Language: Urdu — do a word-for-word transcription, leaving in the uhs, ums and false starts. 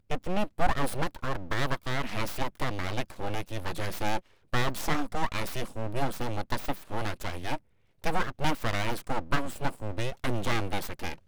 اتنی پرعظمت اور باوقار حیثیت کا مالک ہونے کی وجہ سے بادشاہ کو ایسی خوبیوں سے متصف ہونا چاہیے کہ وہ اپنے فرائض کو بحسن خوبی انجام دے سکے۔